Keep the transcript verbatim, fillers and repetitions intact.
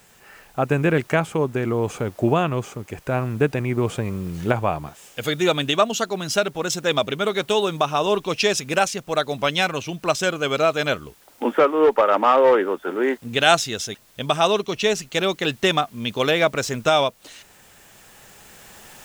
atender el caso de los cubanos que están detenidos en las Bahamas. Efectivamente, y vamos a comenzar por ese tema. Primero que todo, embajador Cochés, gracias por acompañarnos, un placer de verdad tenerlo. Un saludo para Amado y José Luis. Gracias. Embajador Cochés, creo que el tema, mi colega presentaba,